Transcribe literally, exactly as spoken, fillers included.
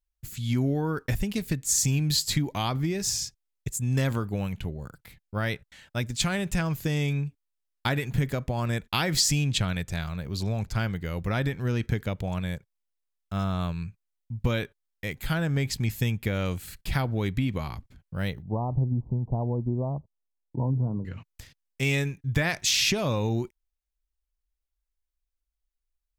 if you're, I think if it seems too obvious, it's never going to work, right? Like the Chinatown thing, I didn't pick up on it. I've seen Chinatown. It was a long time ago, but I didn't really pick up on it. Um, but it kind of makes me think of Cowboy Bebop, right? Rob, have you seen Cowboy Bebop? Long time ago. And that show